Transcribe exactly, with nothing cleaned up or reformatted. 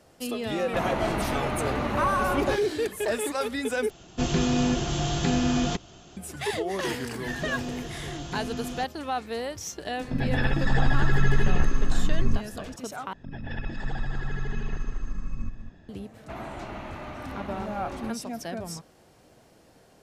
Ja. Wie er der Heimat ah. Es war wie in seinem zu Tode gesungen. Also das Battle war wild, ähm, wie ihr mitbekommen habt. Genau. Wird schön, das ist doch total lieb. Aber ja, ich kann es auch selber kurz. machen.